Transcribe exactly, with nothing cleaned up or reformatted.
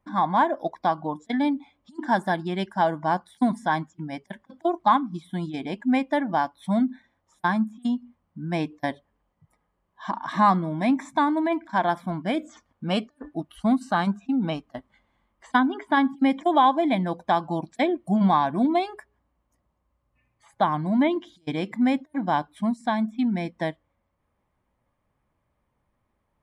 համար օգտագործել են հինգ հազար երեք հարյուր վաթսուն սանտիմետր կտոր կամ հիսուններեք մետր վաթսուն սանտիմետր։ Հանում ենք, ստանում ենք քառասունվեց մետր ութսուն սանտիմետր։ քսանհինգ սանտիմետրով ավել են օգտագործել, գումարում ենք, ստանում ենք երեք մետր վաթսուն սանտիմետր։